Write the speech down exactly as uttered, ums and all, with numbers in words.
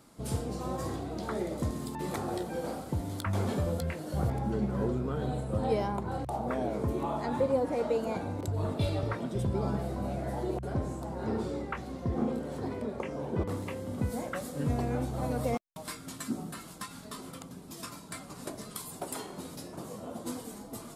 Yeah. I'm videotaping it. You just film. I'm okay.